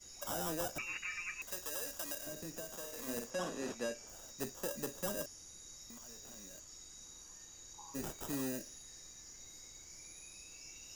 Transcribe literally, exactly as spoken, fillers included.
I don't know what take away from it. I think that's the point is that the, po- the point of is to